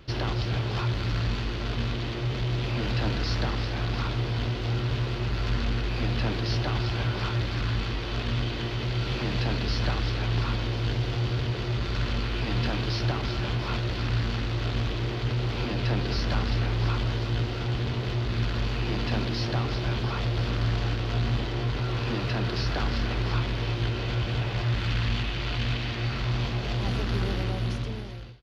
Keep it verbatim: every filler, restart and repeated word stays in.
Stop that clock. You intend to stop that clock. You intend to stop that clock. You intend to stop that clock. You intend to stop that clock. You intend to stop that clock. You intend to stop that clock. You intend to stop that clock. I think you really